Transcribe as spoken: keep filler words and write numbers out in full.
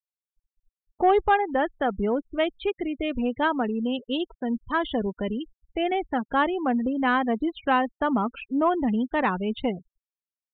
કોઈ પણ દસ સભ્યો સ્વૈચ્છિક રીતે ભેગા મળીને એક સંસ્થા શરૂ કરી તેને સહકારી મંડળીના રજિસ્ટ્રાર સમક્ષ નોંધણી કરાવે છે.